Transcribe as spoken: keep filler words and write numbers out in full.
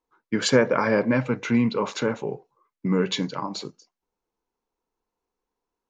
You said I had never dreamed of travel, the merchant answered.